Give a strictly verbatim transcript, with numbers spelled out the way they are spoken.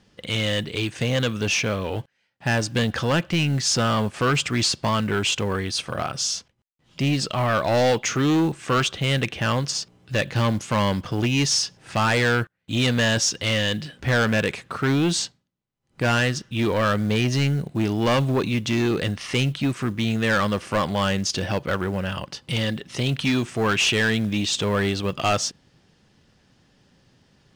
and a fan of the show, has been collecting some first responder stories for us. These are all true first-hand accounts that come from police, fire, E M S, and paramedic crews. Guys, you are amazing. We love what you do, and thank you for being there on the front lines to help everyone out. And thank you for sharing these stories with us.